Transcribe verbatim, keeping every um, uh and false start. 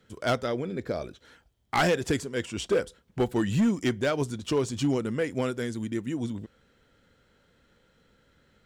after I went into college, I had to take some extra steps. But for you, if that was the choice that you wanted to make, one of the things that we did for you was we